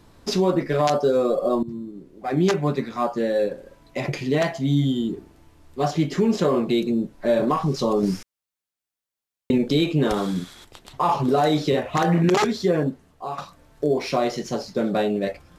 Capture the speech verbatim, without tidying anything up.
Es wurde gerade, ähm, bei mir wurde gerade erklärt, wie, was wir tun sollen gegen, äh, machen sollen. Den Gegnern. Ach, Leiche, Hallöchen. Ach, oh Scheiße, jetzt hast du dein Bein weg.